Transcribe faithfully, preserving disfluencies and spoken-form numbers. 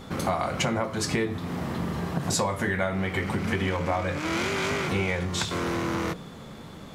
uh, trying to help this kid. So I figured I'd make a quick video about it. And